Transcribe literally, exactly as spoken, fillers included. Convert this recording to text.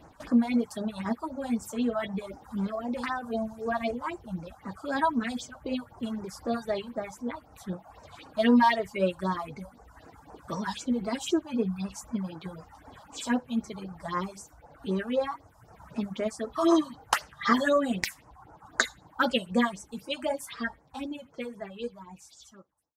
recommend it to me. I could go and see what they, you know, what they have and what I like in there. I could, I don't mind shopping in the stores that you guys like to. It don't matter if you're a guide. Oh, actually, that should be the next thing I do. Shop into the guys area and dress up. Oh, Halloween. Okay, guys, if you guys have any place that you guys shop